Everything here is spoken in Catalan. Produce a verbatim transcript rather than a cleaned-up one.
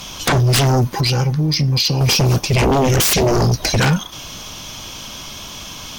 Podeu oposar-vos no sols a la tirania sinó al tirà?